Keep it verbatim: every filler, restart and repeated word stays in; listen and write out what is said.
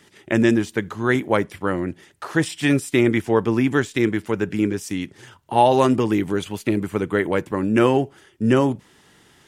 And then there's the great white throne. Christians stand before, believers stand before the bema seat. All unbelievers will stand before the great white throne. No, no